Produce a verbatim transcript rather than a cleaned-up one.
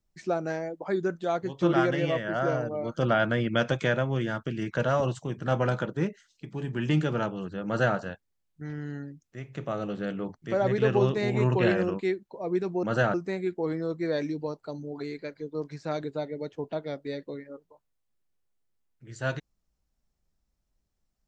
लाना है भाई, उधर जाके वो तो चोरी लाना ही करके है वापस ले यार, आऊंगा। वो तो लाना ही। मैं तो कह रहा हूँ वो यहाँ पे लेकर आ और उसको इतना बड़ा कर दे कि पूरी बिल्डिंग के बराबर हो जाए, मजा आ जाए। हम्म। देख के पागल हो जाए लोग, पर देखने अभी के तो लिए रो बोलते हैं कि उड़ उड़ के आए कोहिनूर लोग। की, अभी तो मजा आ। बोलते हैं कि कोहिनूर की वैल्यू बहुत कम हो गई है करके, तो घिसा घिसा के बहुत छोटा कर दिया है कोहिनूर को। घिसा